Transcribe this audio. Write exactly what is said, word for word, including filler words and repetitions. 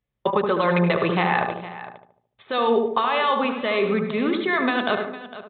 with the learning that we have. So I always say reduce your amount of